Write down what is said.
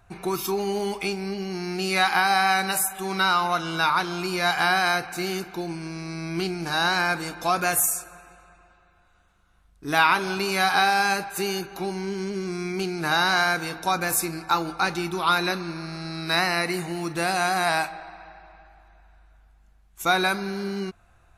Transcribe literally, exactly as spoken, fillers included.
امكثوا إني آنست نارا لعلي آتيكم منها بقبس لعلي آتيكم منها بقبس أو أجد على النار هدى فلم